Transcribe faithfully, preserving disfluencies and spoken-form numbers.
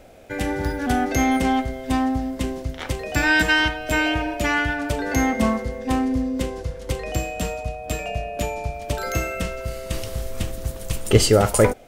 Guess you are quite